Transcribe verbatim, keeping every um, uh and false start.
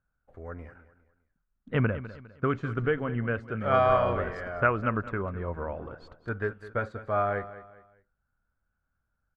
M and M's, which is the big one you missed in the overall oh, list. Yeah. That was number two on the overall list. Did it specify